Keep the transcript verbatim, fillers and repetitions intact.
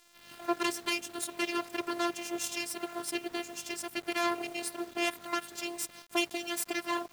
Como presidente do Superior Tribunal de Justiça do Conselho da Justiça Federal, o ministro Bernard Martins foi quem escreveu